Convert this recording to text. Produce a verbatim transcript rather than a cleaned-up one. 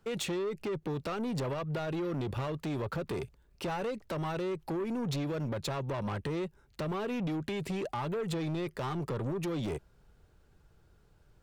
એ છે કે પોતાની જવાબદારીઓ નિભાવતી વખતે ક્યારેક તમારે કોઈનું જીવન બચાવવા માટે તમારી ડ્યુટીથી આગળ જઈને કામ કરવું જોઈએ.